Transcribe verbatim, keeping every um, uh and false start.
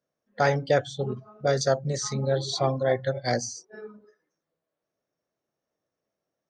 Time Capsule by Japanese singer-songwriter S.